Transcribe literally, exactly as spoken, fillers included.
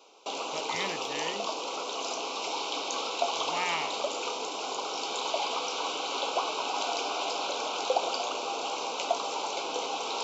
But Anna J. Wow.